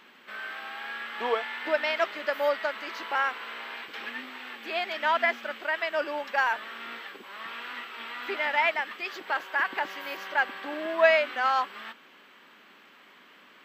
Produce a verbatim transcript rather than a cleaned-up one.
Due. Due meno, chiude molto, anticipa. Tieni, no, destra, tre meno lunga. Fine rail, anticipa, stacca a sinistra, due, no.